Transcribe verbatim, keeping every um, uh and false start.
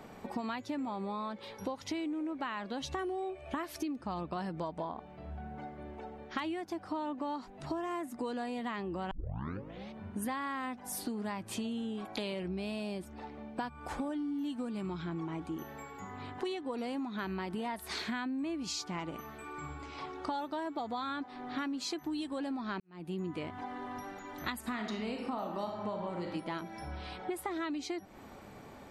کمک مامان باغچه نونو برداشتم و رفتیم کارگاه بابا. حیاط کارگاه پر از گلای رنگارنگ، زرد، صورتی، قرمز و کلی گل محمدی. بوی گلای محمدی از همه بیشتره. کارگاه بابا هم همیشه بوی گل محمدی میده. از پنجره کارگاه بابا رو دیدم. مثل همیشه